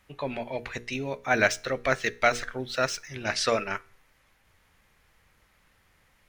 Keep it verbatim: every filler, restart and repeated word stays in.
como objetivo a las tropas de paz rusas en la zona.